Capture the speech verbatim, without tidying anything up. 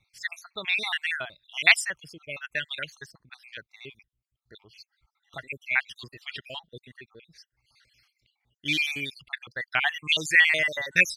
também é, né? Essa é considerada até a maior seleção que o Brasil já teve, pelos patriotáticos de futebol, oitenta e dois. E o da Itália, mas é, nessa